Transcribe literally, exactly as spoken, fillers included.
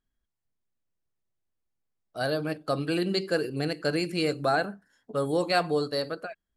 अरे मैं कंप्लेन भी कर मैंने करी थी एक बार। पर वो क्या बोलते हैं पता है,